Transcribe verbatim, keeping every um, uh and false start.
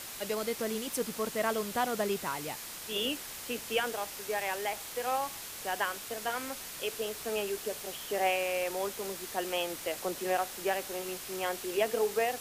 Abbiamo detto all'inizio ti porterà lontano dall'Italia. Sì, sì, sì, andrò a studiare all'estero, cioè ad Amsterdam, e penso mi aiuti a crescere molto musicalmente. Continuerò a studiare con i miei insegnanti Lia Gruber,